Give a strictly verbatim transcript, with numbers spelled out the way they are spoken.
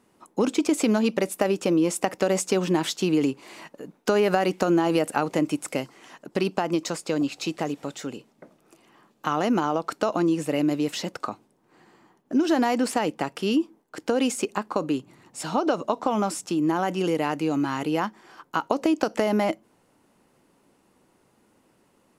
Určite si mnohí predstavíte miesta, ktoré ste už navštívili. To je vari to najviac autentické. Prípadne, čo ste o nich čítali, počuli. Ale málo kto o nich zrejme vie všetko. Nuže nájdu sa aj takí, ktorí si akoby z hodov okolností naladili Rádio Mária a o tejto téme